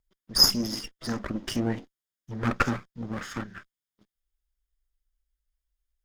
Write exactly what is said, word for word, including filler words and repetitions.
Rusizi zakurikiwe impaka mu bafana